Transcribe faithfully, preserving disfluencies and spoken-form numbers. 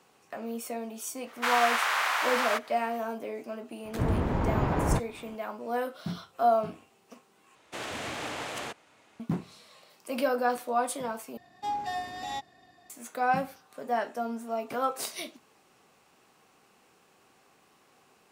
I mean seventy-six vlogs. Go type down. They're going to be in the link down in the description down below. Um, thank y'all guys for watching. I'll see you. Subscribe. Put that thumbs like up.